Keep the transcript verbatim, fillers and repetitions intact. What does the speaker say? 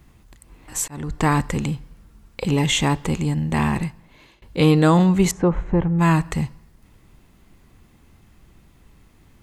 Salutateli e lasciateli andare e non vi soffermate